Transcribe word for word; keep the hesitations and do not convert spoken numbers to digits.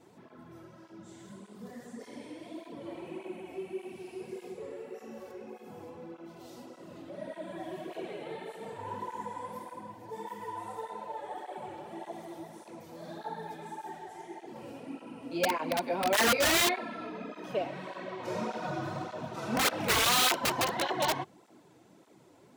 Yeah, y'all can hold it there. Okay.